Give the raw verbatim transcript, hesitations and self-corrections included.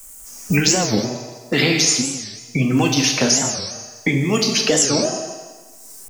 Nous avons réussi une modification. Une modification